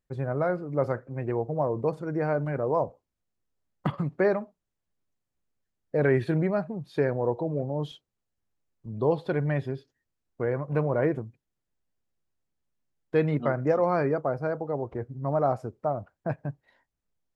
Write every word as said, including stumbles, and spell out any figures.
Al final la- la sa- me llevó como a los dos, tres días de haberme graduado. Pero el registro en Vima se demoró como unos dos, tres meses. Fue demoradito. De ni para No, enviar hojas de vida para esa época porque no me las aceptaban.